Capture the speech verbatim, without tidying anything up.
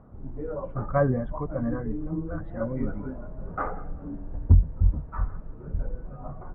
Sukalde askotan erabiltzen da xaboi hori.